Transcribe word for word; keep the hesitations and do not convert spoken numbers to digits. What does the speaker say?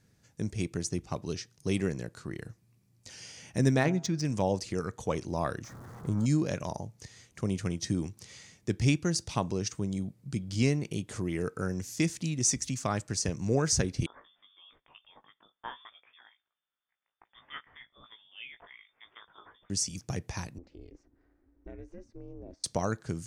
than papers they publish later in their career. And the magnitudes involved here are quite large. In Yu et al., twenty twenty-two, the papers published when you begin a career earn fifty to sixty-five percent more citations. Received by patentees. Now, does this mean the spark of